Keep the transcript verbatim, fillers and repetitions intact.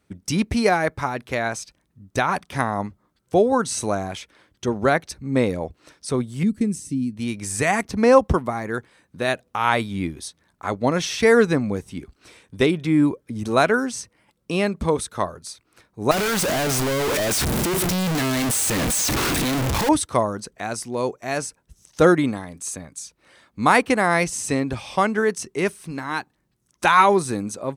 dpipodcast.com forward slash direct mail so you can see the exact mail provider that I use. I want to share them with you. They do letters and postcards. Letters as low as fifty-nine cents and postcards as low as thirty-nine cents. Mike and I send hundreds, if not thousands, of